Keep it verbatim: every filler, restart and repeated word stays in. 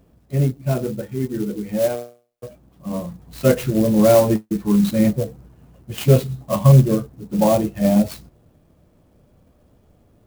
any kind of behavior that we have, uh, sexual immorality, for example. It's just a hunger that the body has.